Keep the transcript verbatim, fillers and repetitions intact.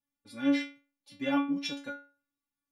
знаешь, тебя учат как